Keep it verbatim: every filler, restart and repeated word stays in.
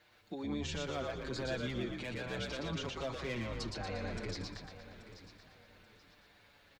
Új műsorral legközelebb jövő kedden este, nem sokkal fél nyolc után jelentkezünk.